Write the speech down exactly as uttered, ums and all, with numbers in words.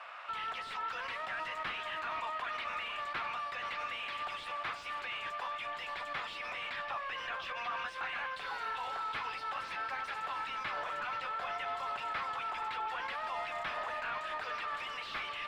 You so good at down today. I'm a running man, I'm a gunning man. You some pussy fan, fuck you think you bougie man. Popping out your mama's man. Two whole dualies busting cocks, I fucking knew it. I'm the one that fucking grew it. You the one that fucking blew it. I'm gonna finish it.